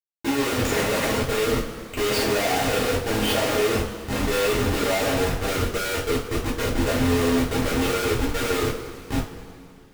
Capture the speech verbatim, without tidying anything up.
que es la responsable de llevar a nuestras expectativas de compañeros de